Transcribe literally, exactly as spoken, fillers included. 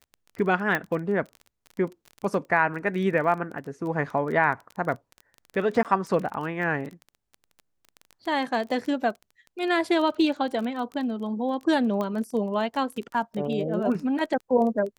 คือบางครั้งอะคนที่แบบคือประสบการณ์มันก็ดีแต่ว่ามันอาจจะสู้ใครเขายากถ้าแบบคือต้องใช้ความสดอะเอาง่ายใช่ค่ะแต่คือแบบไม่น่าเชื่อว่าพี่เขาจะไม่เอาเพื่อนหนูลงเพราะว่าเพื่อนหนูอ่ะมันสูงร้อยเก้าสิบอัพๆโอ้เลยพี่แล้วแบบยมันน่าจะโกงแต่